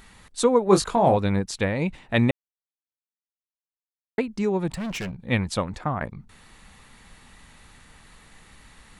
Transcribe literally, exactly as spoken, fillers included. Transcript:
So it was called in its day, and a great deal of attention in its own time.